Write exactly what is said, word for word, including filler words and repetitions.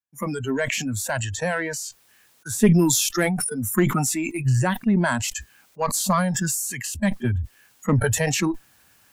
from the direction of Sagittarius, the signal's strength and frequency exactly matched what scientists expected from potential